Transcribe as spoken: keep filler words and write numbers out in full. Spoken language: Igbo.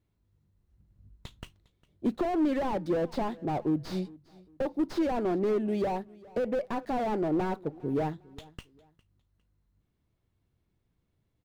Iko mmiri a dị ọcha na oji, okwuchi ya nọ n'elu ya ebe aka ya nọ n'akụkụ ya.